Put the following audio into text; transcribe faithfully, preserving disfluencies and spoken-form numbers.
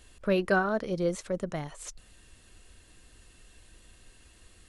Pray God it is for the best.